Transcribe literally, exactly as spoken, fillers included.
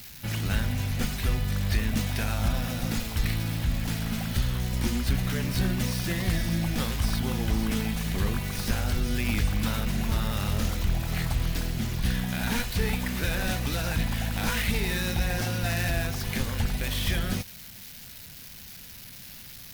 Lamp cloaked in dark, pools of crimson sin on swollen throats. I leave my mark. I take their blood, I hear their last confession.